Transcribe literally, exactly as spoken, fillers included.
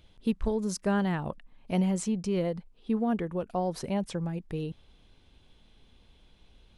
He pulled his gun out, and as he did, he wondered what Ulf's answer might be.